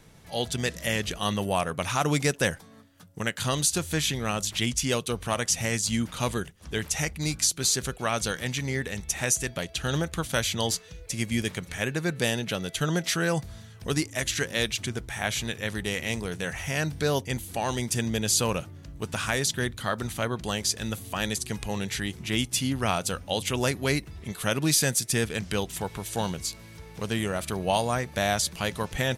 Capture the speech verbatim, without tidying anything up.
ultimate edge on the water. But how do we get there? When it comes to fishing rods, J T Outdoor Products has you covered. Their technique-specific rods are engineered and tested by tournament professionals to give you the competitive advantage on the tournament trail or the extra edge to the passionate everyday angler. They're hand-built in Farmington, Minnesota. With the highest grade carbon fiber blanks and the finest componentry, J T rods are ultra lightweight, incredibly sensitive, and built for performance. Whether you're after walleye, bass, pike, or panfish,